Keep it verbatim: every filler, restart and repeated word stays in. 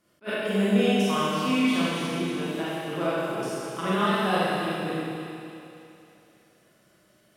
But in the meantime, huge numbers of people have left the workforce. I mean, I've heard of people with